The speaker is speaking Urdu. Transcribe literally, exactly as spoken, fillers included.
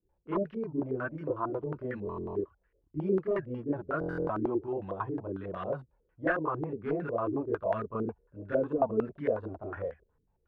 ان کی بنیادی مہارتوں کے موافق ٹیم کے دیگر دس کھلاڑیوں کو ماہر بلے باز یا ماہر گیند بازوں کے طور پر درجہ بند کیا جاتا ہے۔